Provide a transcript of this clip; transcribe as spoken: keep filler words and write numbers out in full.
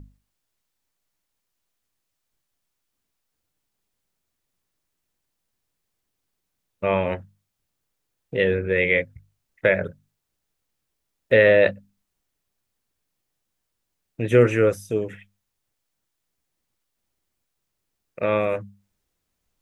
اه، يا مزاجك فعلا. آه جورج وسوف. اه